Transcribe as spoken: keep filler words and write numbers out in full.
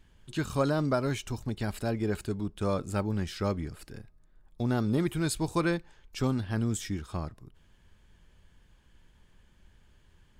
که خالم براش تخم کفتر گرفته بود تا زبونش را بیفته. اونم نمیتونست بخوره چون هنوز شیرخوار بود.